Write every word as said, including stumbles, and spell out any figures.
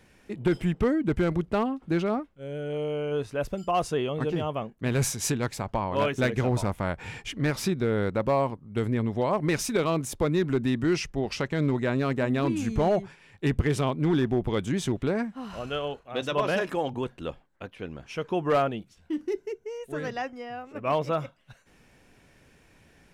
Depuis peu? Depuis un bout de temps, déjà? Euh, c'est la semaine passée, on les okay. a mis en vente. Mais là, c'est, c'est là que ça part, ouais, la, la grosse affaire. Merci de, d'abord de venir nous voir. Merci de rendre disponible des bûches pour chacun de nos gagnants-gagnantes oui. du pont. Et présente-nous les beaux produits, s'il vous plaît. Oh. On a, Mais d'abord, celle qu'on goûte, là, actuellement. Choco Brownies. Ça oui. va la mienne. C'est bon, ça?